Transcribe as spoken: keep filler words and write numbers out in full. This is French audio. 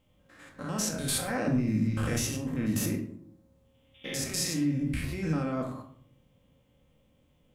Comment ça peut se faire, des, des pressions policières? Est-ce que c'est impliqué dans leur